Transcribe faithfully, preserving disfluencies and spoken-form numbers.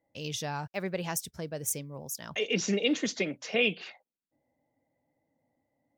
Asia. Everybody has to play by the same rules now. It's an interesting take